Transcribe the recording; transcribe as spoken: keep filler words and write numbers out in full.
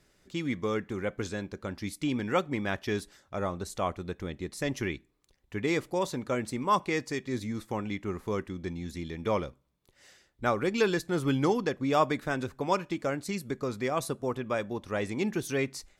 Kiwi bird to represent the country's team in rugby matches around the start of the twentieth century. Today, of course, in currency markets, it is used fondly to refer to the New Zealand dollar. Now, regular listeners will know that we are big fans of commodity currencies because they are supported by both rising interest rates